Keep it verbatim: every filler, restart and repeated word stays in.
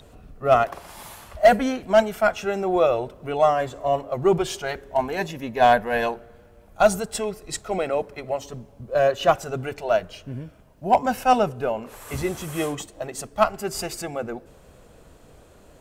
Right. Every manufacturer in the world relies on a rubber strip on the edge of your guide rail. As the tooth is coming up, it wants to uh, shatter the brittle edge. Mm-hmm. What Mafell have done is introduced, and it's a patented system where the